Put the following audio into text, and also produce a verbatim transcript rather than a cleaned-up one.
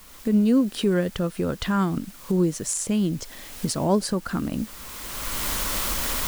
The new curate of your town, who is a saint, is also coming.